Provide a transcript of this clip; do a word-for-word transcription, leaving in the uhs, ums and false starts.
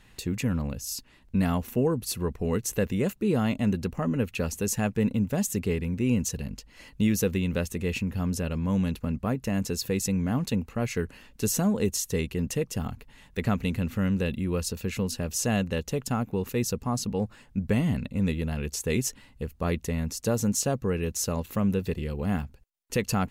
to journalists. Now, Forbes reports that the F B I and the Department of Justice have been investigating the incident. News of the investigation comes at a moment when ByteDance is facing mounting pressure to sell its stake in TikTok. The company confirmed that U S officials have said that TikTok will face a possible ban in the United States if ByteDance doesn't separate itself from the video app. TikTok